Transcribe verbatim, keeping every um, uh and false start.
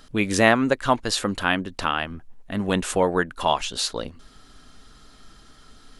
We examined the compass from time to time and went forward cautiously.